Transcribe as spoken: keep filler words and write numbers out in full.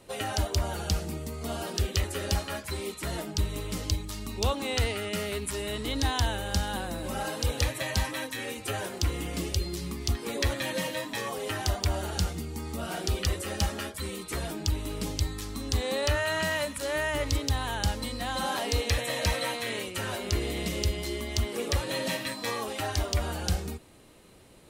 Wongenze nina wanilethela matwitambe ngiwonelele moya wami wanilethela matwitambe enze nina mina wanilethela matwitambe ngiwonelele moya wami